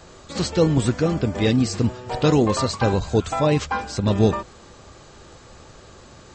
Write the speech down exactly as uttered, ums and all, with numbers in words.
Стал музыкантом, пианистом второго состава Hot Five, самого